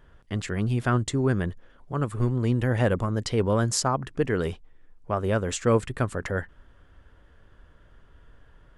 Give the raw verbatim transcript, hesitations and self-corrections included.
Entering, he found two women, one of whom leaned her head upon the table and sobbed bitterly, while the other strove to comfort her.